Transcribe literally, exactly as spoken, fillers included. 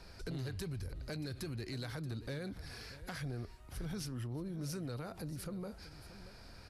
انها تبدا انها تبدا الى حد الان. احنا في الحزب الجمهوري مازلنا نرى اللي فما